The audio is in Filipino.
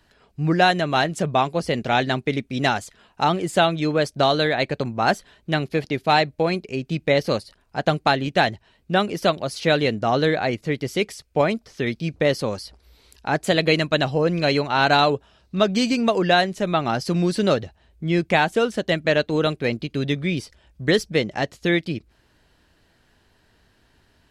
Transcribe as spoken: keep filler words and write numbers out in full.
Mula naman sa Bangko Sentral ng Pilipinas, ang isang U S dollar ay katumbas ng fifty-five point eight zero pesos at ang palitan ng isang Australian dollar ay thirty-six point three zero pesos. At sa lagay ng panahon ngayong araw, magiging maulan sa mga sumusunod. Newcastle sa temperaturang twenty-two degrees, Brisbane at thirty,